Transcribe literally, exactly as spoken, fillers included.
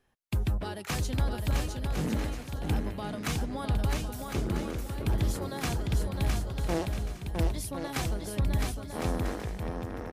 About to catch another flight, another flight. Apple bottom, make them wanna bite, them wanna bite. I just wanna have a, just wanna have a, just wanna have a, just wanna have a.